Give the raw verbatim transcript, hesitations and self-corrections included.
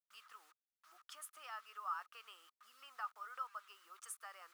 ಇದ್ರು ಮುಖ್ಯಸ್ಥೆಯಾಗಿರೋ ಆಕೆನೇ ಇಲ್ಲಿಂದ ಹೊರಡೋ ಬಗ್ಗೆ ಯೋಚಿಸ್ತಾರೆ ಅಂತ